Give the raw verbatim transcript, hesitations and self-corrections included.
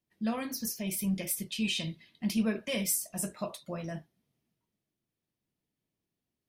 Lawrence was facing destitution, and he wrote this as a potboiler.